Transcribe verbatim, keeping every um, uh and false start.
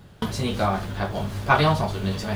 ชนิกรครับผมพักที่ห้องสองศูนย์หนึ่งใช่ไหม